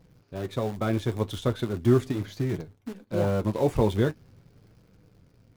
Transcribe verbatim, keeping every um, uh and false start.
Ja, ik zou bijna zeggen wat we straks zeggen, durf te investeren. Ja. Uh, want overal is werk.